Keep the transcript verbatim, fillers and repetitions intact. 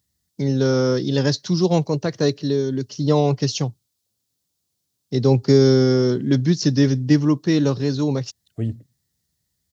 il, euh, il reste toujours en contact avec le, le client en question. Et donc, euh, le but, c'est de développer leur réseau au maximum. Oui.